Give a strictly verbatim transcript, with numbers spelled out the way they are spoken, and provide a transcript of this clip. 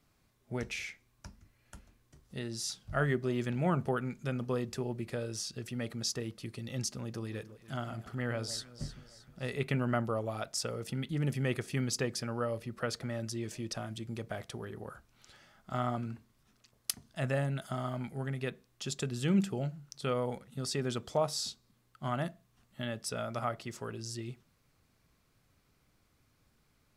which is arguably even more important than the blade tool, because if you make a mistake, you can instantly delete it. Uh, Premiere has, it can remember a lot. So if you, even if you make a few mistakes in a row, if you press Command Z a few times, you can get back to where you were. Um, and then um, we're going to get just to the zoom tool. So you'll see there's a plus on it, and it's uh, the hotkey for it is Z.